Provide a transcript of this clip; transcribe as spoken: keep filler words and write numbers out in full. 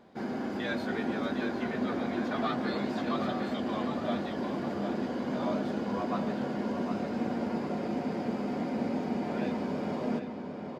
Sì, adesso vedi la via del metro comincia a battere, comincia a passare sotto la montagna. No, adesso non la batte già più, la batte già.